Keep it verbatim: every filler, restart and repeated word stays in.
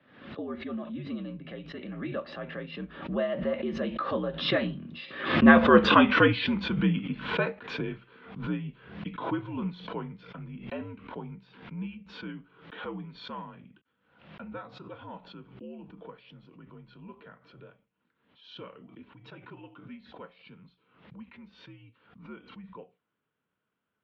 or if you're not using an indicator in a redox titration where there is a colour change. Now, for a titration to be effective, the equivalence point and the end point need to coincide. And that's at the heart of all of the questions that we're going to look at today. So, if we take a look at these questions, we can see that we've got